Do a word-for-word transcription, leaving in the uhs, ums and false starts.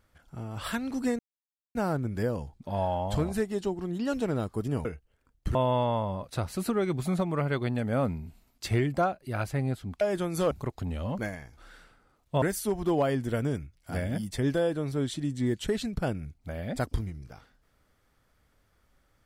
아, 한국엔 나왔는데요. 어. 전 세계적으로는 일 년 전에 나왔거든요. 어, 자, 스스로에게 무슨 선물을 하려고 했냐면 젤다 야생의 숨결의 전설. 그렇군요. 네. 어. 브레스 오브 더 와일드라는 네. 아, 이 젤다의 전설 시리즈의 최신판 네. 작품입니다.